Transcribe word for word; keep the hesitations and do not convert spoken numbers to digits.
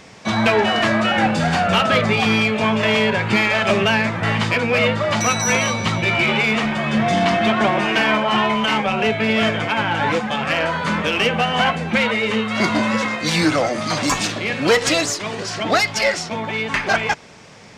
My baby wanted a Cadillac and with my friends to get in. So from now on I'm a living high if I have to live off credit. You don't mean witches? Witches?